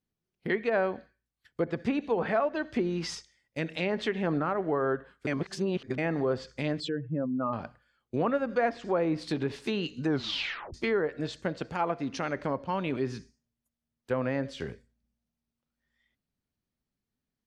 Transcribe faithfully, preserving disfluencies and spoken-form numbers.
Here you go. But the people held their peace and answered him not a word, and the man was answer him not. One of the best ways to defeat this spirit and this principality trying to come upon you is don't answer it.